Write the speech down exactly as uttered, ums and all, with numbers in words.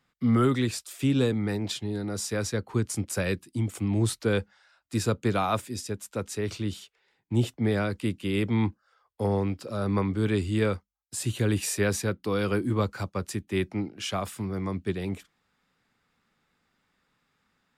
möglichst viele Menschen in einer sehr, sehr kurzen Zeit impfen musste. Dieser Bedarf ist jetzt tatsächlich nicht mehr gegeben und äh, man würde hier sicherlich sehr, sehr teure Überkapazitäten schaffen, wenn man bedenkt,